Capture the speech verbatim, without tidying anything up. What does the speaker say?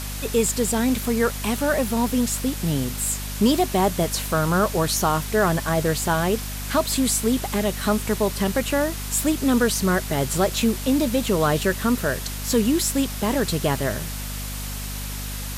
is designed for your ever-evolving sleep needs. Need a bed that's firmer or softer on either side? Helps you sleep at a comfortable temperature? Sleep Number smart beds let you individualize your comfort, so you sleep better together.